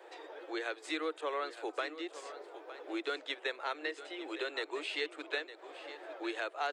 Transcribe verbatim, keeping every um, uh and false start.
We have zero tolerance for bandits. We don't give them amnesty. We don't negotiate with them. We have